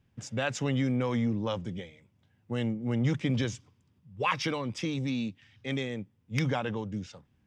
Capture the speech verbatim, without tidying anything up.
That's when you know you love the game. When, when you can just watch it on T V and then you got to go do something.